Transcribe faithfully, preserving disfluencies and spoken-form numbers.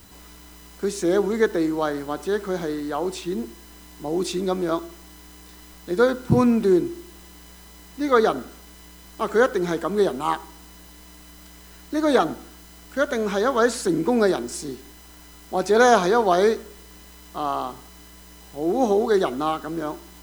佢社會嘅地位，或者佢係有錢冇錢咁樣嚟到去判斷呢個人啊，佢一定係咁嘅人啦。呢個人佢一定係一位成功嘅人士，或者咧係一位啊好好嘅人啊咁樣。